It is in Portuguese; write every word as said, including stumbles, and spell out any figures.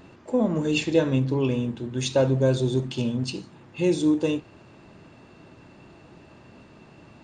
Como o resfriamento lento do estado gasoso quente resulta em